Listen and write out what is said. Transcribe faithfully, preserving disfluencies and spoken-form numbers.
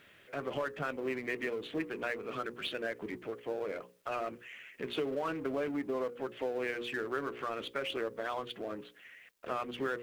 I have a hard time believing they'd be able to sleep at night with a one hundred percent equity portfolio. Um, and so one, the way we build our portfolios here at Riverfront, especially our balanced ones, um, is we're